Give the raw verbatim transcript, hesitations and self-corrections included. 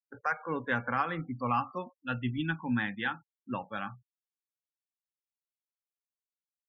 spettacolo teatrale intitolato La Divina Commedia, l'opera.